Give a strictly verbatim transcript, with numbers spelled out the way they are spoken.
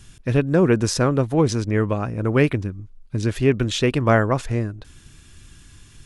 It had noted the sound of voices nearby and awakened him, as if he had been shaken by a rough hand.